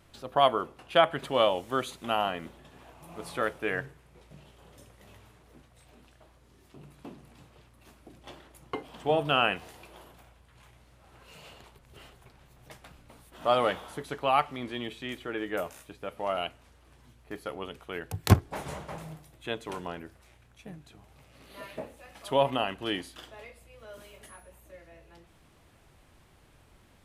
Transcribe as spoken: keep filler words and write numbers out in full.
The proverb, chapter twelve, verse nine. Let's start there. twelve nine. By the way, six o'clock means in your seats, ready to go. Just F Y I, in case that wasn't clear. Gentle reminder. Gentle. twelve nine, please.